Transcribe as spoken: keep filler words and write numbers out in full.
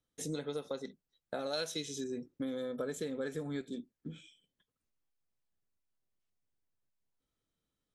haciendo las cosas fáciles. La verdad, sí, sí, sí, sí. Me, me parece, me parece muy útil.